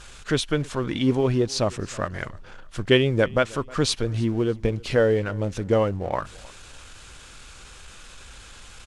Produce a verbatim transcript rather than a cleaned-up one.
Crispin for the evil he had suffered from him, forgetting that but for Crispin he would have been carrion a month ago and more.